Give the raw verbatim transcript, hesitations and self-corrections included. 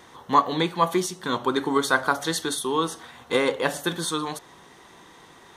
uma, um, meio que uma facecam, poder conversar com as três pessoas. É, essas três pessoas vão